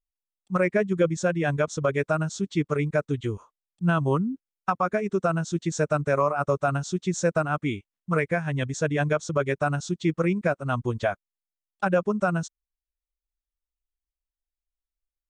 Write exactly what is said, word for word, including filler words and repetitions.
Mereka juga bisa dianggap sebagai tanah suci peringkat tujuh. Namun, apakah itu tanah suci setan teror atau tanah suci setan api, mereka hanya bisa dianggap sebagai tanah suci peringkat enam puncak. Adapun tanah